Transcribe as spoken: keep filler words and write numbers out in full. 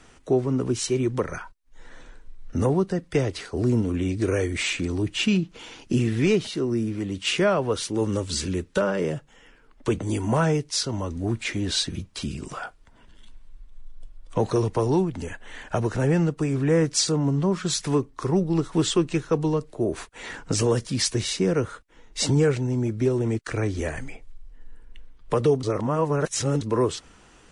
кованого серебра. Но вот опять хлынули играющие лучи, и весело и величаво, словно взлетая, поднимается могучее светило. Около полудня обыкновенно появляется множество круглых высоких облаков, золотисто-серых, с нежными белыми краями. Подобно Мавр сброс